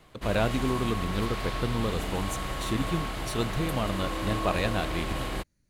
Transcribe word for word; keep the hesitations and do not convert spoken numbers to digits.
പരാതികളോടുള്ള നിങ്ങളുടെ പെട്ടെന്നുള്ള റെസ്പോൺസ് ശരിക്കും ശ്രദ്ധേയമാണെന്ന് ഞാൻ പറയാൻ ആഗ്രഹിക്കുന്നു.